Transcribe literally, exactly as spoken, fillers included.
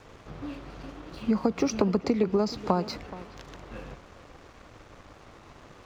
я хочу чтобы ты легла спать